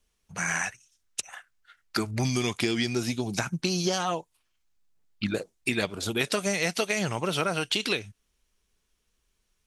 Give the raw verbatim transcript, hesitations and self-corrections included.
Marica, todo el mundo nos quedó viendo así como, ¿tan pillado? Y la, y la profesora, ¿esto qué, esto qué es? No, profesora, eso es chicle.